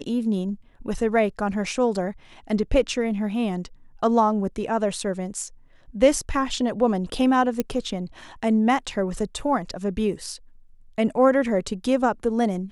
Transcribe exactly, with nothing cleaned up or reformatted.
evening, with a rake on her shoulder and a pitcher in her hand, along with the other servants, this passionate woman came out of the kitchen and met her with a torrent of abuse, and ordered her to give up the linen